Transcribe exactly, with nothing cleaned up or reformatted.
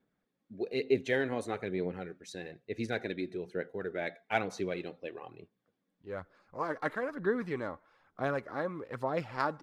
If Jaren Hall's not going to be one hundred percent, if he's not going to be a dual threat quarterback, I don't see why you don't play Romney. Yeah. Well, I, I kind of agree with you now. I like I'm if I had